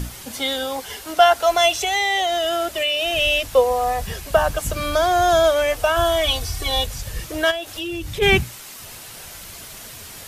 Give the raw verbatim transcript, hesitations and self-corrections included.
two, buckle my shoe, three, four, buckle some more, five, six, Nike kick.